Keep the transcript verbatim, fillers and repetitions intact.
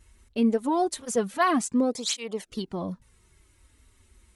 In the vault was a vast multitude of people.